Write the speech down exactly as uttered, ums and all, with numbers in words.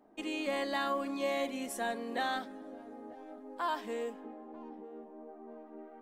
Iriela unyeri sana. Ahe.